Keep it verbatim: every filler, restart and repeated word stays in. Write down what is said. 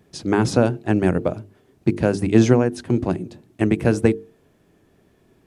Massah and Meribah, because the Israelites complained, and because they